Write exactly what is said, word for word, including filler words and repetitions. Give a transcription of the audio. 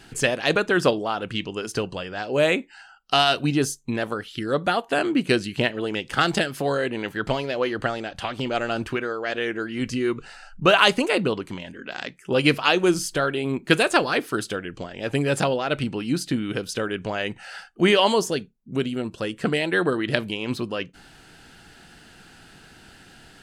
Sad. I bet there's a lot of people that still play that way. Uh, we just never hear about them because you can't really make content for it. And if you're playing that way, you're probably not talking about it on Twitter or Reddit or YouTube. But I think I'd build a commander deck. Like if I was starting, because that's how I first started playing. I think that's how a lot of people used to have started playing. We almost like would even play commander where we'd have games with like